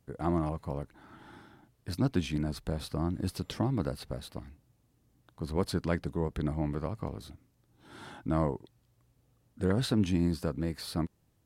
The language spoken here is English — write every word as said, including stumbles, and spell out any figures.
I'm an alcoholic. It's not the gene that's passed on. It's the trauma that's passed on. Because what's it like to grow up in a home with alcoholism? Now, there are some genes that make some